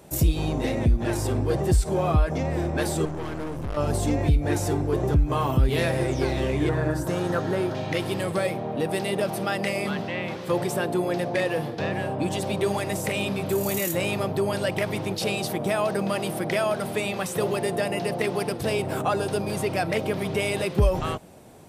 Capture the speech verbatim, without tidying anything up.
Team, then you messing with the squad. Mess with one of us, you be messing with them all. Yeah, yeah, yeah. Staying up late, making it right, living it up to my name. Focus on doing it better. You just be doing the same, you doing it lame. I'm doing like everything changed. Forget all the money, forget all the fame. I still would've done it if they would've played all of the music I make every day. Like, whoa.